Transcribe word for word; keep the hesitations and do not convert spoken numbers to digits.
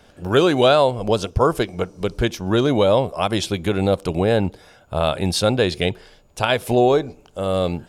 really well. It wasn't perfect, but but pitched really well. Obviously good enough to win uh, in Sunday's game. Ty Floyd, um,